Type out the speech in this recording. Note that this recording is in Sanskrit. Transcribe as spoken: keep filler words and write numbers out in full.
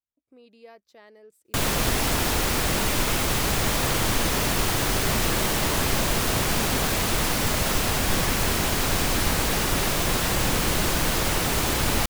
media channels